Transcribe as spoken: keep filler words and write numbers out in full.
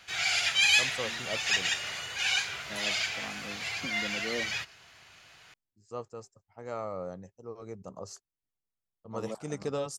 خمسة وعشرين ألف دولار. طبعا جمدان بالظبط يا اسطى، حاجة يعني حلوة جدا أصلا. طب ما والله تحكي لي كده يا اسطى